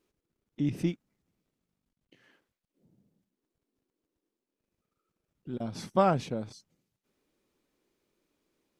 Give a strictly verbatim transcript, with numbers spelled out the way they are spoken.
Y sí, las fallas.